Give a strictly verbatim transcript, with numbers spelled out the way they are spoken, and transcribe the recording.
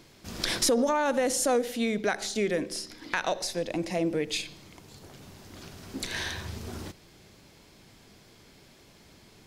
So why are there so few black students at Oxford and Cambridge?